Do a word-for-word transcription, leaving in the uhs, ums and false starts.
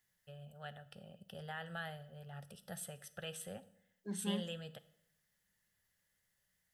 eh, bueno, que, que el alma de- del artista se exprese sin Ujú. límites.